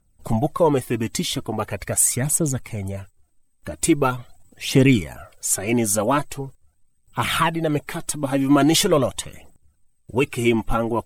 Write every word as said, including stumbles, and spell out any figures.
Kumbuka wamethibitisha kwamba katika siasa za Kenya, katiba, sheria, saini za watu, ahadi na mikataba havimaanishi lolote. Wiki hii mpango wa